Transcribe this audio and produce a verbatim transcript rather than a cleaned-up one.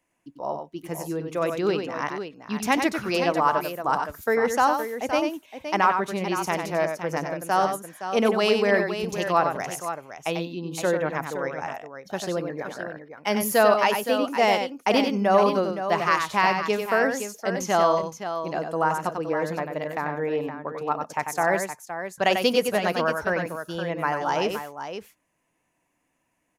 people because you enjoy doing that, you tend to create a lot of luck for yourself, I think, and opportunities tend to present themselves in a way where you can take a lot of risk, and you sort of don't have to worry about it, especially when you're younger. And so I think that I didn't know the, the hashtag Give First until, you know, the last couple of years when I've been at Foundry and worked a lot with Techstars. But I think it's been like a recurring theme in my life.